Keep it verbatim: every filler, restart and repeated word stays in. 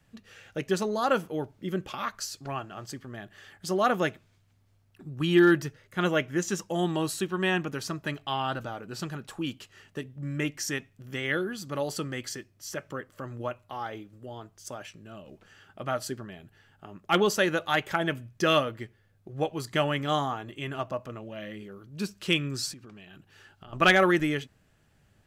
Like there's a lot of, or even Pac's run on Superman. There's a lot of like weird kind of like, this is almost Superman, but there's something odd about it. There's some kind of tweak that makes it theirs, but also makes it separate from what I want slash know about Superman. Um, I will say that I kind of dug what was going on in Up, Up, and Away, or just King's Superman. Uh, but I got to read the issue.